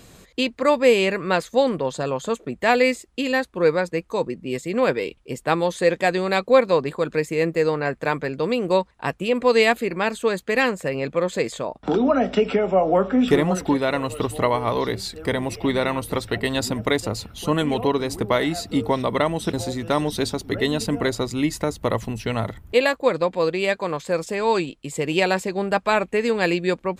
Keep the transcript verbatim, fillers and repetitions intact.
y proveer más fondos a los hospitales y las pruebas de COVID diecinueve. Estamos cerca de un acuerdo, dijo el presidente Donald Trump el domingo, a tiempo de afirmar su esperanza en el proceso. Queremos cuidar a nuestros trabajadores, queremos cuidar a nuestras pequeñas empresas. Son el motor de este país y cuando abramos necesitamos esas pequeñas empresas listas para funcionar. El acuerdo podría conocerse hoy y sería la segunda parte de un alivio profundo